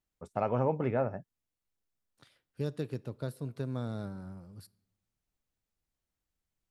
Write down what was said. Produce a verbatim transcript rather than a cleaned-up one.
Pues está la cosa complicada, ¿eh? Fíjate que tocaste un tema